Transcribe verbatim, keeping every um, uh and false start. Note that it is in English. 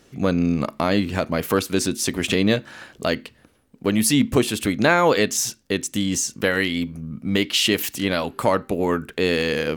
when I had my first visits to Christiania, like when you see Pusher Street now, it's it's these very makeshift, you know, cardboard uh,